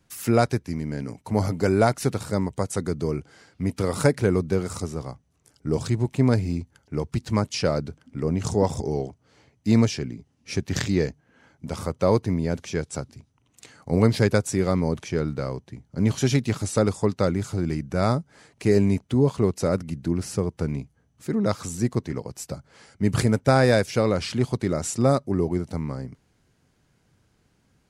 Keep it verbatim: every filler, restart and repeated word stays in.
פלטתי ממנו, כמו הגלקסיות אחרי המפץ הגדול, מתרחק ללא דרך חזרה. לא חיבוק אמהי, לא פטמת שד, לא ניחוח אור. אמא שלי, שתחיה, דחתה אותי מיד כשיצאתי. אומרים שהייתה צעירה מאוד כשילדה אותי. אני חושב שהתייחסה לכל תהליך הלידה כאל ניתוח להוצאת גידול סרטני. אפילו להחזיק אותי לא רצתה. מבחינתה היה אפשר להשליך אותי לאסלה ולהוריד את המים.